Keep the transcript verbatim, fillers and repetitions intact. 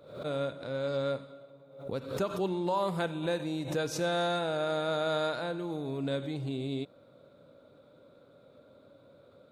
واتقوا الله الذي تساءلون به